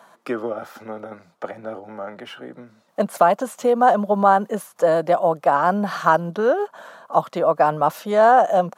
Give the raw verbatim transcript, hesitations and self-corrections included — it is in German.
geworfen und einen Brennerroman geschrieben. Ein zweites Thema im Roman ist äh, der Organhandel, auch die Organmafia. Ähm,